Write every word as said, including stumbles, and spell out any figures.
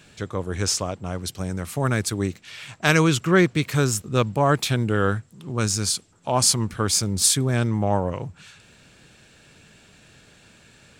took over his slot, and I was playing there four nights a week. And it was great because the bartender was this awesome person, Sue Ann Morrow.